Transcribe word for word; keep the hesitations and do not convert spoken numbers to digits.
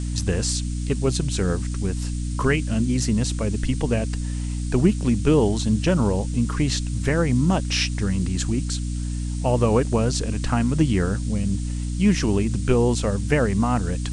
this, it was observed with great uneasiness by the people that the weekly bills in general increased very much during these weeks, although it was at a time of the year when usually the bills are very moderate.